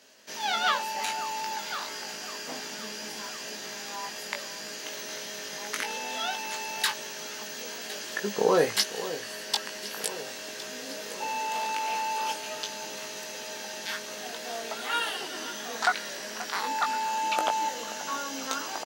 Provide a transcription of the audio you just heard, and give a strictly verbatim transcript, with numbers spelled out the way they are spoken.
Good boy. boy.